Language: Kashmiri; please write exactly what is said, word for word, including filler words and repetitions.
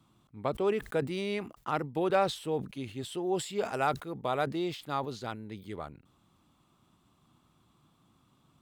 بطور قٔدیٖم اربودا صوبکہِ حصہٕ اوس یہِ علاقہٕ بالادیش نٲوِٕ زاننہٕ یِوان۔